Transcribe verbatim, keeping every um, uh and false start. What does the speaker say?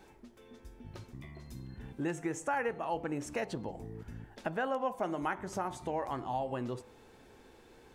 Let's get started by opening Sketchable, available from the Microsoft Store on all Windows.